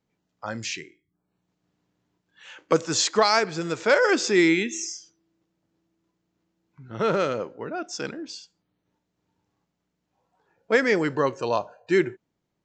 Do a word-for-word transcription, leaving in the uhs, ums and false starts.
I'm she. But the scribes and the Pharisees, uh, we're not sinners. What do you mean we broke the law? Dude,